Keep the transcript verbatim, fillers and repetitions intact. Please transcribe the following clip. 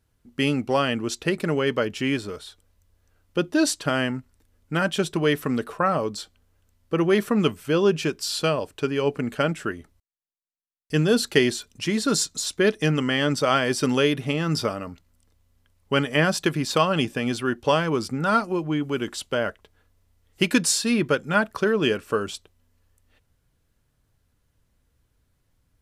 being blind, was taken away by Jesus. But this time, not just away from the crowds, but away from the village itself to the open country. In this case, Jesus spit in the man's eyes and laid hands on him. When asked if he saw anything, his reply was not what we would expect. He could see, but not clearly at first.